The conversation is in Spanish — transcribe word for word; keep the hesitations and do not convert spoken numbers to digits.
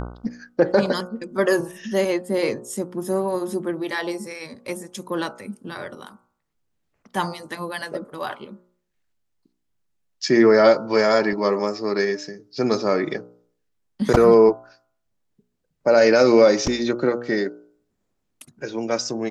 Y no sé, pero se, se, se puso súper viral ese, ese chocolate, la verdad. También tengo ganas de probarlo. Sí, voy a, voy a averiguar más sobre ese. Eso no sabía. Pero para ir a Dubái, sí, yo creo que es un gasto muy